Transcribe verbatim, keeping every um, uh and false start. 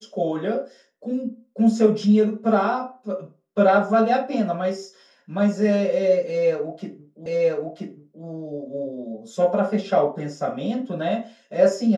escolha com com seu dinheiro para para valer a pena, mas mas é, é, é o que é o que o, o- só para fechar o pensamento, né? É assim,